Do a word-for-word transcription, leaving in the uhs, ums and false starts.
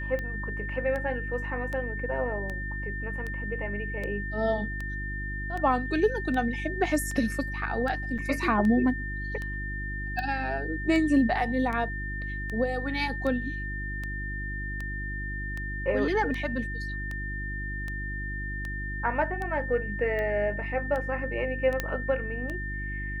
بتحب كنت بتحبي مثلا الفسحة مثلا وكده، وكنت مثلا بتحبي تعملي فيها ايه؟ اه طبعا كلنا كنا بنحب حصة الفسحة أو وقت الفسحة عموما. آه ننزل بقى نلعب و... وناكل. إيه، كلنا بنحب الفسحة. عامة انا كنت بحب اصاحب يعني كده ناس اكبر مني،